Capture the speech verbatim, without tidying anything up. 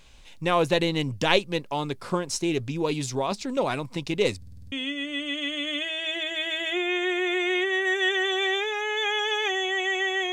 Now, is that an indictment on the current state of B Y U's roster? No, I don't think it is.